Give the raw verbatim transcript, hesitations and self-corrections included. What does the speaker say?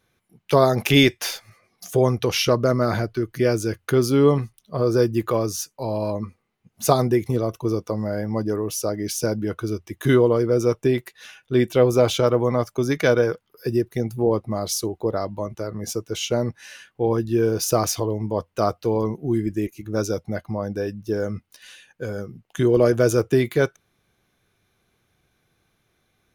talán két fontosabb emelhető ki ezek közül. Az egyik az a szándéknyilatkozat, amely Magyarország és Szerbia közötti kőolajvezeték létrehozására vonatkozik. Erre egyébként volt már szó korábban természetesen, hogy Százhalombattától Újvidékig vezetnek majd egy kőolajvezetéket.